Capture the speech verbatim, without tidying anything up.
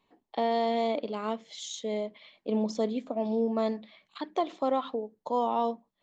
آه العفش، آه، المصاريف عموما، حتى الفرح والقاعة.